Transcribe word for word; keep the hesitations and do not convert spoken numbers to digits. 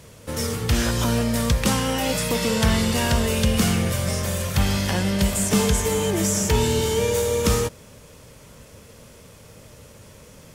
Are no guides for blind alleys, and it's easy to see.